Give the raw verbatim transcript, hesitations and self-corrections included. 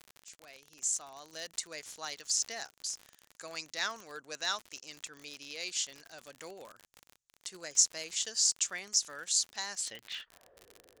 archway he saw led to a flight of steps, going downward without the intermediation of a door, to a spacious transverse passage.